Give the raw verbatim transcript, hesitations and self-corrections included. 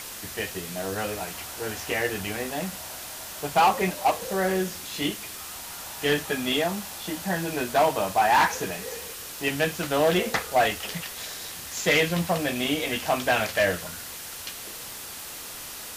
two fifty, and they're really like really scared to do anything. The Falcon up throws Sheik, goes to Neum, Sheik turns into Zelda by accident. The invincibility, like, saves him from the knee, and he comes down and fairs him.